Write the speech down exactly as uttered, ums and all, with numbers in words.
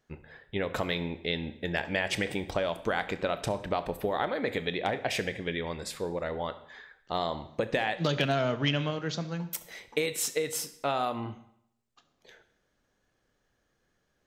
you know, coming in in that matchmaking playoff bracket that I've talked about before. I might make a video. I, I should make a video on this for what I want. Um, but that like an uh, arena mode or something. It's it's um,